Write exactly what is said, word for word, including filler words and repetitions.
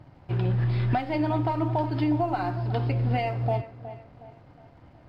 Mas ainda não está no ponto de enrolar. Se você quiser